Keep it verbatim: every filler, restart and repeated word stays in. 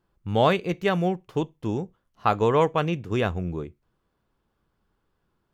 মই এতিয়া মোৰ ঠোঁটটো সাগৰৰ পানীত ধুই আহোঁঙগৈ